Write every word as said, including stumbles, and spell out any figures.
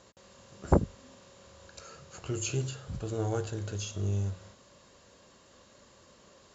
включить познаватель точнее